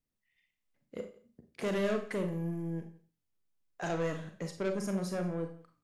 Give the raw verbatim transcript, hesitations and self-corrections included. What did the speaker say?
Eh, creo que, n- a ver, espero que esto no sea muy